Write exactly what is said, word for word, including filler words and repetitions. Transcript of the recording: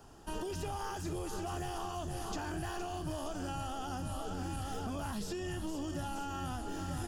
از گوشواره ها کردن و بردن وحشی بودن